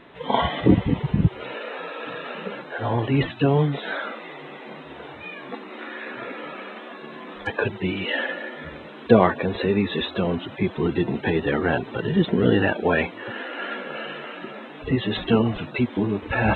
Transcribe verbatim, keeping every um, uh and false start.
And all these stones, I could be dark and say these are stones of people who didn't pay their rent, but it isn't really that way. These are stones of people who have passed